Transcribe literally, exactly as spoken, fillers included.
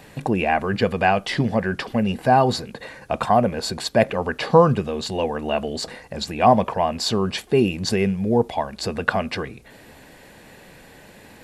weekly average of about two hundred twenty thousand. Economists expect a return to those lower levels as the Omicron surge fades in more parts of the country.